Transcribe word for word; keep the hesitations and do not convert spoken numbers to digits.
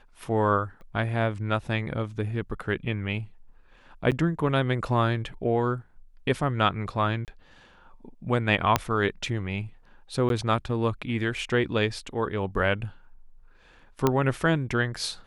for I have nothing of the hypocrite in me. I drink when I'm inclined, or, if I'm not inclined, when they offer it to me, so as not to look either straight-laced or ill-bred. For when a friend drinks,